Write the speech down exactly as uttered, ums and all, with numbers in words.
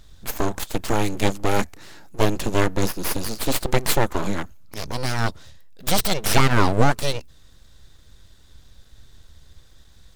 folks to try and give back then to their businesses. It's just a big circle here. Yeah, but now, just in general, working